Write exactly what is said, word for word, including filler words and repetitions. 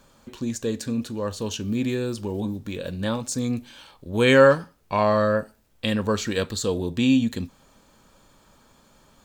Please stay tuned to our social medias where we will be announcing where our anniversary episode will be. You can